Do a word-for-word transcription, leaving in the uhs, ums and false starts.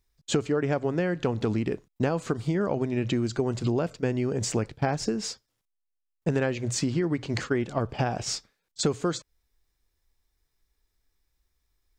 So if you already have one there, don't delete it. Now from here, all we need to do is go into the left menu and select passes. And then as you can see here, we can create our pass. So first,